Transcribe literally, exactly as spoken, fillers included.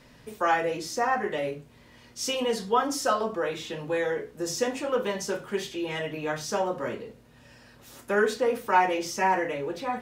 Friday, Saturday, seen as one celebration where the central events of Christianity are celebrated. Thursday, Friday, Saturday, which actually